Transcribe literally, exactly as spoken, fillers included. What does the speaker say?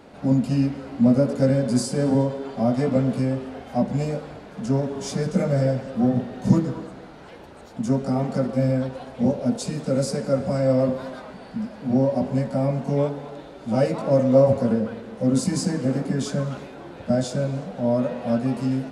उनकी मदद करें, जिससे वो आगे बढ़ के अपने जो क्षेत्र में है वो खुद जो काम करते हैं वो अच्छी तरह से कर पाएँ और वो अपने काम को लाइक और लव करें और उसी से डेडिकेशन, पैशन और आगे की